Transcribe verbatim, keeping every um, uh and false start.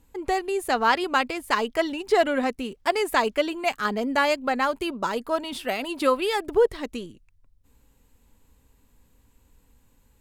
અંતરની સવારી માટે સાઇકલની જરૂર હતી અને સાઇકલિંગને આનંદદાયક બનાવતી બાઇકોની શ્રેણી જોવી અદ્ભુત હતી.